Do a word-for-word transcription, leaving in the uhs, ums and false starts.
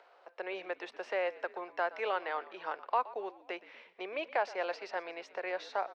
herättänyt ihmetystä se, että kun tämä tilanne on ihan akuutti, niin mikä siellä sisäministeriössä